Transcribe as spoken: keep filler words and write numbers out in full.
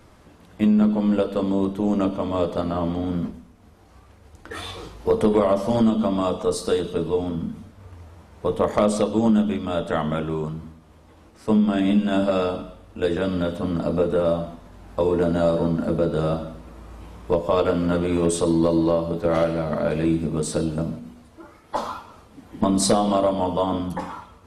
इन्नकुम लतमूतून कमा तनामून व तुबअसून कमा तस्तयक़िज़ून व तुहासबून बिमा तअमलून सुम्मा इन्नहा लजन्नतुन अबदा औ लनारुन अबदा व क़ाल अन्नबिय्यु सल्लल्लाहु तआला अलैहि वसल्लम मन साम रमज़ान